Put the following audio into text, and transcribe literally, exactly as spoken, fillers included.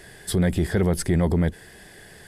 su neki hrvatski nogomet